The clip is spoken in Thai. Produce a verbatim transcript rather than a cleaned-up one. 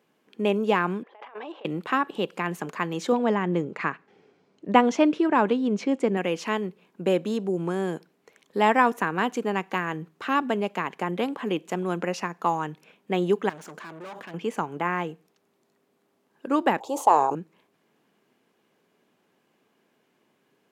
เน้นย้ำและทำให้เห็นภาพเหตุการณ์สำคัญในช่วงเวลาหนึ่งค่ะดังเช่นที่เราได้ยินชื่อเจเนอเรชัน Baby Boomer และเราสามารถจินตนาการภาพบรรยากาศการเร่งผลิตจำนวนประชากรในยุคหลังสงครามโลกครั้งที่สองได้รูปแบบที่สาม